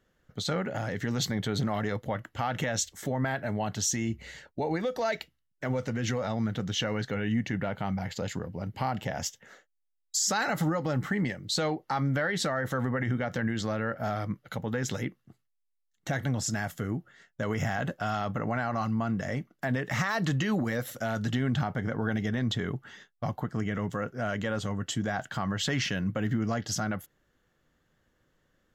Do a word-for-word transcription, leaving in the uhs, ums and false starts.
episode. Uh, if you're listening to us in audio pod- podcast format and want to see what we look like and what the visual element of the show is, go to youtube.com backslash Real Blend Podcast. Sign up for Real Blend Premium. So I'm very sorry for everybody who got their newsletter um, a couple of days late. Technical snafu that we had, uh, but it went out on Monday, and it had to do with uh, the Dune topic that we're going to get into. I'll quickly get over, uh, get us over to that conversation. But if you would like to sign up